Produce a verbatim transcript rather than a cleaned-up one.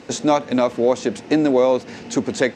There's not enough warships in the world to protect